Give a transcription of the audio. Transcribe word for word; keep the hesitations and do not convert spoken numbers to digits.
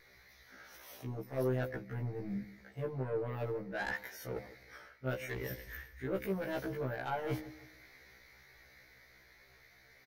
And we'll probably have to bring them, him or one other one back, so I'm not sure yet. If you're looking what happened to my eye,